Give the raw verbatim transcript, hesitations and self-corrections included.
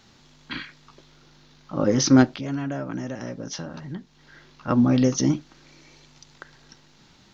अब यसमा क्यानाडा भनेर आएको छ हैन। अब मैले चाहिँ